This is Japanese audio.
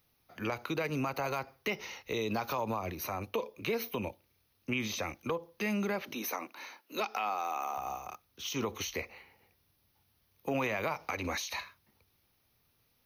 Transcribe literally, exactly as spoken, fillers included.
ラクダにまたがって、えー、中尾まわりさんとゲストのミュージシャン、ロッテングラフィティさんが収録して、オンエアがありました。